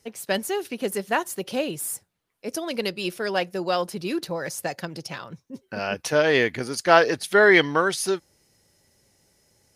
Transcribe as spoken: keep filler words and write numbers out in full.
Expensive? Because if that's the case, it's only going to be for like the well-to-do tourists that come to town. I tell you, because it's got it's very immersive.